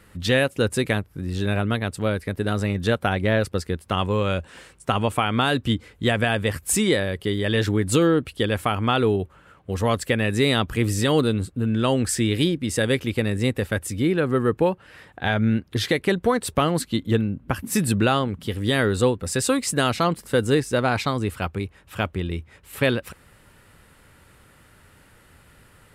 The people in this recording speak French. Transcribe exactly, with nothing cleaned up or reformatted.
jet, là, tu sais, quand, généralement, quand tu vas, quand t'es dans un jet à la guerre, c'est parce que tu t'en vas, euh, tu t'en vas faire mal. Puis il avait averti euh, qu'il allait jouer dur puis qu'il allait faire mal aux, aux joueurs du Canadien en prévision d'une, d'une longue série. Puis il savait que les Canadiens étaient fatigués, là, veux, veux pas. Euh, jusqu'à quel point tu penses qu'il y a une partie du blâme qui revient à eux autres? Parce que c'est sûr que si dans la chambre, tu te fais dire, si tu avais la chance de les frapper, frappez-les. Frappez-les.